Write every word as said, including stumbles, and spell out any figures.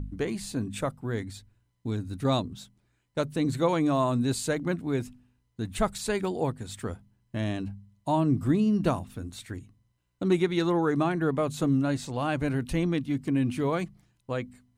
bass, and Chuck Riggs with the drums. Got things going on this segment with the Chuck Sagal Orchestra and On Green Dolphin Street. Let me give you a little reminder about some nice live entertainment you can enjoy, like